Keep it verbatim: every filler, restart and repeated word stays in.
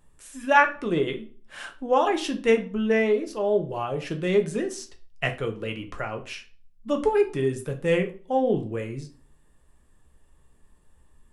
Exactly. Why should they blaze, or why should they exist? Echoed Lady Prouch. The point is that they always